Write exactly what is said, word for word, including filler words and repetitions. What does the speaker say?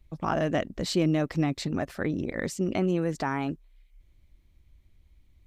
father that, that she had no connection with for years, and, and he was dying.